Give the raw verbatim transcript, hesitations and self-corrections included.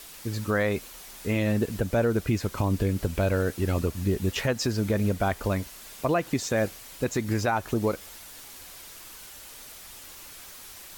is great. And the better the piece of content, the better, you know, the, the, the chances of getting a backlink. But like you said, that's exactly what